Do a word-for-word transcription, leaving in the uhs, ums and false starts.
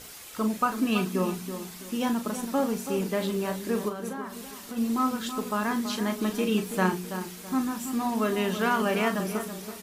Кому похмелье, Яна просыпалась и, даже не открыв глаза, понимала, что пора начинать материться. Она снова лежала рядом со